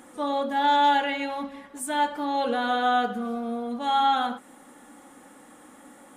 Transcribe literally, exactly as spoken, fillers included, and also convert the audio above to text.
Господарю заколядував.